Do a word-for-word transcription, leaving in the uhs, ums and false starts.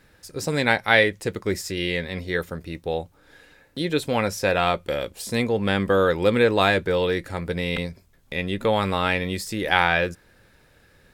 Something I, I typically see and, and hear from people. You just want to set up a single member, limited liability company, and you go online and you see ads.